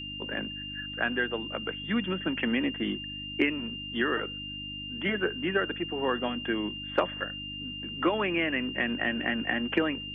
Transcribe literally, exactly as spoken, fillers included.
And and there's a, a huge Muslim community in Europe. These are, these are the people who are going to suffer. Going in and, and, and, and, and killing